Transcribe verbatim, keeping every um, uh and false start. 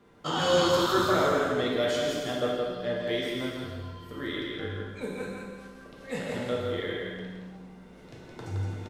Uh, the first one I would make, I should just end up at basement three, or end up here.